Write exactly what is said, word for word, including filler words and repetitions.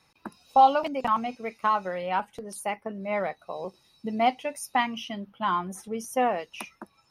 Following the economic recovery after the second miracle, the metro expansion plans resurge.